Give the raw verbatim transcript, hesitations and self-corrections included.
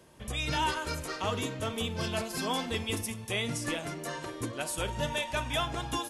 Mira, ahorita mismo es la razón de mi existencia. La suerte me cambió con tus